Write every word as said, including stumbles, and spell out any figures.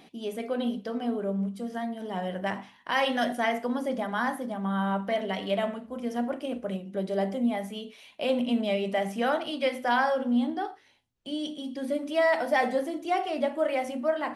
Y ese conejito me duró muchos años, la verdad. Ay, no, ¿sabes cómo se llamaba? Se llamaba Perla y era muy curiosa porque, por ejemplo, yo la tenía así en, en mi habitación y yo estaba durmiendo y, y tú sentías, o sea, yo sentía que ella corría así por la